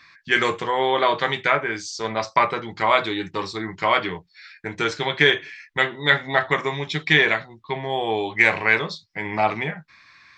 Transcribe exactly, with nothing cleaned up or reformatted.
y el otro, la otra mitad es, son las patas de un caballo y el torso de un caballo. Entonces como que me, me- me acuerdo mucho que eran como guerreros en Narnia